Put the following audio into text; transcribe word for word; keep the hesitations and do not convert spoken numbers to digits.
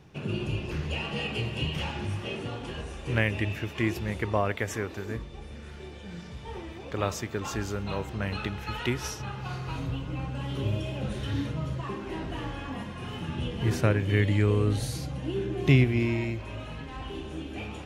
Nineteen fifties में के बार कैसे होते थे, classical season of nineteen fifties. ये सारे रेडियोज़, टीवी,